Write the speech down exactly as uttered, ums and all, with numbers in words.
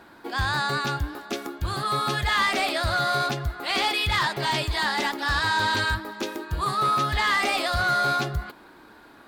Kam udareyo erira kai jaraka